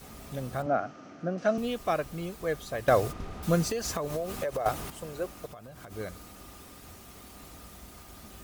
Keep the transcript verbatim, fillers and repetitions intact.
नोंथाङा नोंथांनि पार्कनि वेबसाइटआव मोनसे सावमुं एबा सुंजोब होफानो हागोन।